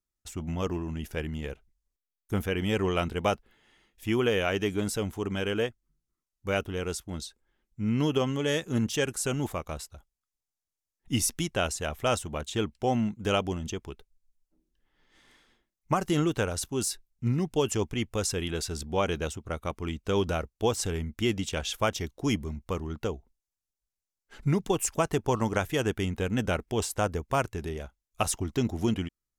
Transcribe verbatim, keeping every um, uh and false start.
sub mărul unui fermier. Când fermierul l-a întrebat: "Fiule, ai de gând să înfuri merele?" Băiatul i-a răspuns: "Nu, domnule, încerc să nu fac asta." Ispita se afla sub acel pom de la bun început. Martin Luther a spus: "Nu poți opri păsările să zboare deasupra capului tău, dar poți să le împiedici a-și face cuib în părul tău. Nu poți scoate pornografia de pe internet, dar poți sta departe de ea, ascultând cuvântul